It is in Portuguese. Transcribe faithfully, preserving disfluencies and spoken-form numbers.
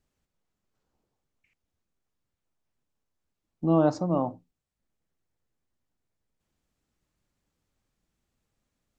Não, essa não.